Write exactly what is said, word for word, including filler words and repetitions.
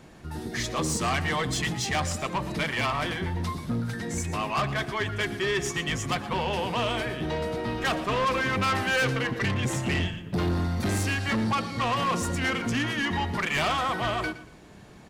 что сами очень часто повторяем слова какой-то песни незнакомой, которую на ветры принесли, себе под нос твердим упрямо: